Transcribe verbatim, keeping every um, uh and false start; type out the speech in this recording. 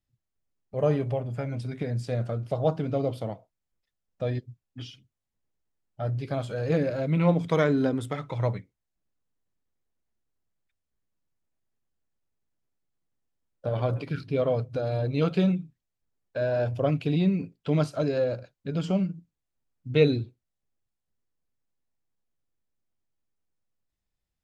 قريب برضه فاهم، من صديق الانسان، فاتلخبطت من ده وده بصراحه. طيب مش هديك انا سؤال، إيه مين هو مخترع المصباح الكهربي؟ طب هديك اختيارات، آه، نيوتن، آه، فرانكلين، توماس أد- آه، اديسون، بيل.